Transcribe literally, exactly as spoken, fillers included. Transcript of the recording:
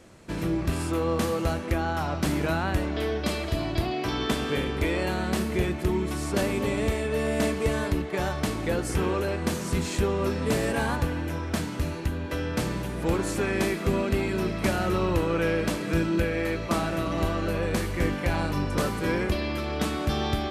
Tu sola capirai, perché anche tu sei neve bianca che al sole si scioglierà, forse con il calore delle parole che canto a te.